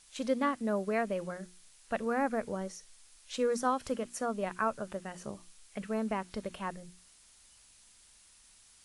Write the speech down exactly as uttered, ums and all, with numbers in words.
She did not know where they were, but wherever it was, she resolved to get Sylvia out of the vessel, and ran back to the cabin.